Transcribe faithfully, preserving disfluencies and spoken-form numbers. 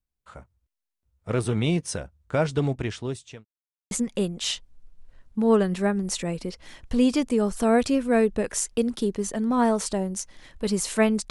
Разумеется, каждому пришлось чем... An inch. Morland remonstrated, pleaded the authority of road books, innkeepers and milestones, but his friend